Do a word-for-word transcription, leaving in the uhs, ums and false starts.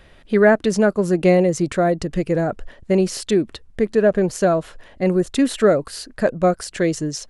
He rapped his knuckles again as he tried to pick it up. Then he stooped, picked it up himself, and with two strokes cut Buck's traces.